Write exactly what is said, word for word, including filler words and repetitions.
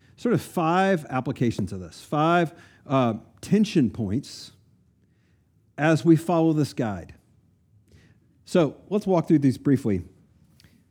sort of five applications of this, five uh, tension points as we follow this guide. So let's walk through these briefly.